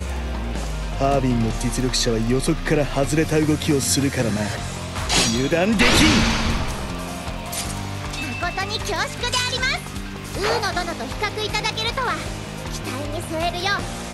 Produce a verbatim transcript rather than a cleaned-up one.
ハービンの実力者は予測から外れた動きをするからな。油断できん。誠に恐縮であります。ウーノ殿と比較いただけるとは期待に添えるよう